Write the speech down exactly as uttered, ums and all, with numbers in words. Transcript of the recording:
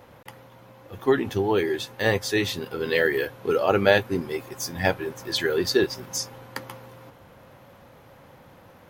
According to lawyers, annexation of an area would automatically make its inhabitants Israeli citizens.